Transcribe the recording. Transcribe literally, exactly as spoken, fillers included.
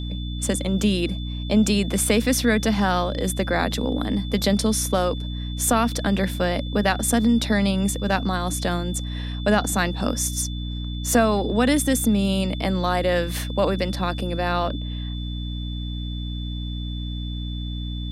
It says, Indeed, indeed, the safest road to hell is the gradual one, the gentle slope, soft underfoot, without sudden turnings, without milestones, without signposts. So what does this mean in light of what we've been talking about?